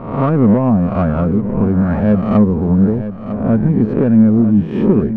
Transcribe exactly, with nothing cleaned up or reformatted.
By the by, I added, putting my head out of the window, I think it's getting a little chilly.